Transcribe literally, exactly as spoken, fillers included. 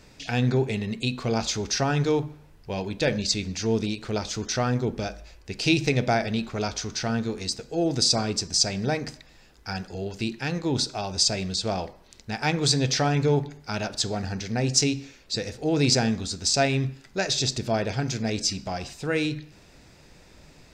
angle in an equilateral triangle. Well, we don't need to even draw the equilateral triangle, but the key thing about an equilateral triangle is that all the sides are the same length and all the angles are the same as well. Now, angles in a triangle add up to one hundred eighty, so if all these angles are the same, let's just divide one hundred eighty by three.